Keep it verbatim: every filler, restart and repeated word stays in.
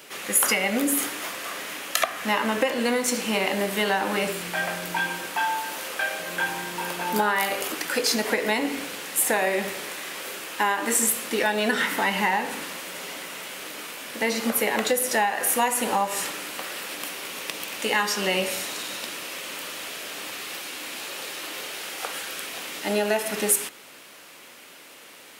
the stems. Now I'm a bit limited here in the villa with my kitchen equipment, so uh, this is the only knife I have. But as you can see, I'm just uh, slicing off the outer leaf, and you're left with this